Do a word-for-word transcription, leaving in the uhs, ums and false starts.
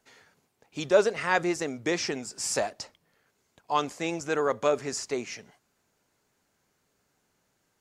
He doesn't have his ambitions set on things that are above his station.